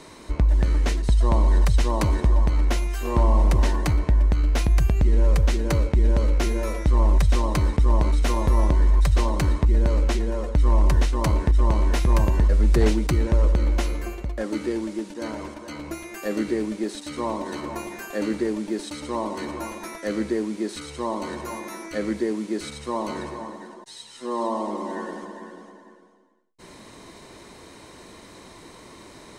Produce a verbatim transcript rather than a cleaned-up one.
and everything is stronger, stronger, stronger. Get up, get up, get up, get up, strong, stronger, strong, stronger, stronger. Get up, get up, stronger, stronger, stronger, stronger. Every day we get up, every day we get down, every day we get stronger, every day we get stronger, every day we get stronger, every day we get stronger, stronger.